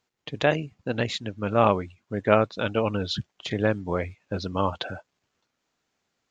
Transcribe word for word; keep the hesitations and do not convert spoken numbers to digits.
Today, the nation of Malawi regards and honors Chilembwe as a martyr.